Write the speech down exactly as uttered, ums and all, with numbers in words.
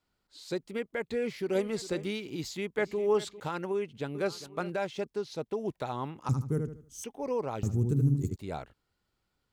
سٔتمہِ پیٚٹھٕ شُراہِمہِ صٔدی عیٖسوی پیٚٹھٕ اوس خانواہٕچ جنٛگس پنداہ شیتھ تہٕ ستوۄہ تام اتھ پیٚٹھ سکورور راجپوتن ہُنٛد اختیار۔